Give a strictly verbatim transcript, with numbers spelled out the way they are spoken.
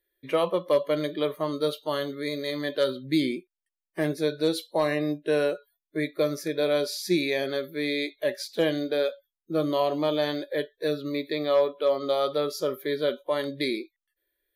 Drop a perpendicular from this point, we name it as B, and so this point uh, we consider as C, and if we extend uh, the normal and it is meeting out on the other surface at point D,